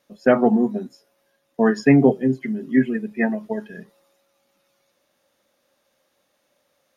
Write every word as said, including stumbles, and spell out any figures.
of several movements for a single instrument, usually the pianoforte.